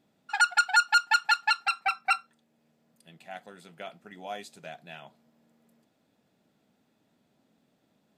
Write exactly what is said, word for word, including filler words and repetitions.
And cacklers have gotten pretty wise to that now.